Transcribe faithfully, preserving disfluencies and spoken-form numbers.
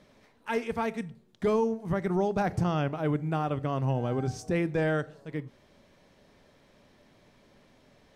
I, if I could go, if I could roll back time, I would not have gone home. I would have stayed there like a